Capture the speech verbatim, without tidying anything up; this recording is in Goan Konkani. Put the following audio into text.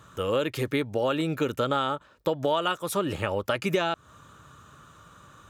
दर खेपे बॉलिंग करतना तो बॉलाक असो ल्हेंवता कित्याक?